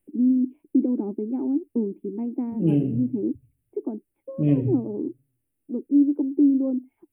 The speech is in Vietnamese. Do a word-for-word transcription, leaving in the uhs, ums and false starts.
đi đi đâu đó với nhau ấy, ừ thì may ra là Ừ. như thế. Chứ còn chưa bao Ừ. giờ được đi với công ty luôn.